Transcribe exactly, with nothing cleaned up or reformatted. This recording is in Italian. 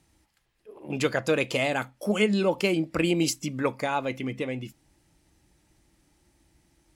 un giocatore che era quello che in primis ti bloccava e ti metteva in difficoltà